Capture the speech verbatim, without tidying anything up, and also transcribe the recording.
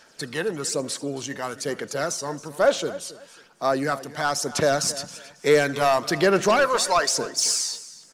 To get into some schools, you got to take a test. Some professions, uh, you have to pass a test. And uh, to get a driver's license,